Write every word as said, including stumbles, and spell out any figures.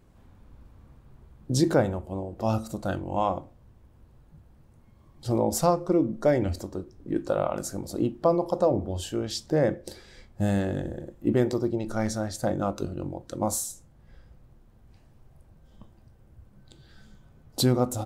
次回のこのパーフェクトタイムは、そのサークル外の人と言ったらあれですけども、その一般の方を募集して、えー、イベント的に開催したいなというふうに思ってます。じゅうがつ